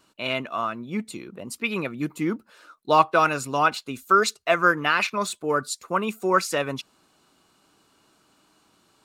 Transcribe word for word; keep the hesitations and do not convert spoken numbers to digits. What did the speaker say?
and on YouTube. And speaking of YouTube, Locked On has launched the first ever national sports twenty-four seven